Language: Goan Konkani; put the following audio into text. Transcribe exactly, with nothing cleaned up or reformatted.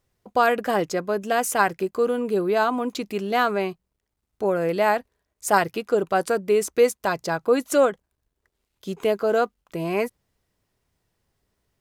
पार्ट घालचे बदला सारकी करून घेवया म्हूण चिंतिल्लें हावें. पळयल्यार सारकी करपाचो देस्पेस ताच्याकय चड. कितें करप तेंच